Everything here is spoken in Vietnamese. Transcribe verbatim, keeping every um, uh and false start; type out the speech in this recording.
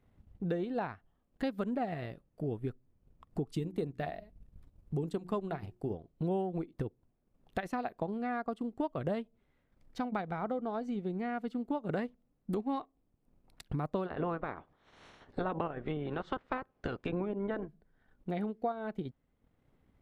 Đấy là cái vấn đề của việc cuộc chiến tiền tệ bốn chấm không này của Ngô Ngụy Thục. Tại sao lại có Nga, có Trung Quốc ở đây? Trong bài báo đâu nói gì về Nga với Trung Quốc ở đây, đúng không? Mà tôi lại lôi bảo là bởi vì nó xuất phát từ cái nguyên nhân. Ngày hôm qua thì